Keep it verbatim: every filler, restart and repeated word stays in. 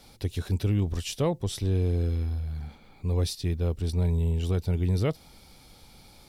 таких интервью прочитал после новостей, да, о признании нежелательной организации.